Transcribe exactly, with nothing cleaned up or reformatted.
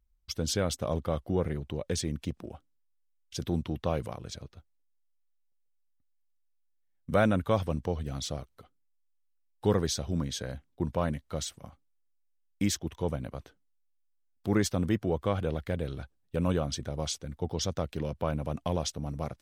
Musten seasta alkaa kuoriutua esiin kipua. Se tuntuu taivaalliselta. Väännän kahvan pohjaan saakka. Korvissa humisee, kun paine kasvaa. Iskut kovenevat. Puristan vipua kahdella kädellä ja nojaan sitä vasten koko sata kiloa painavan alastoman vartalon.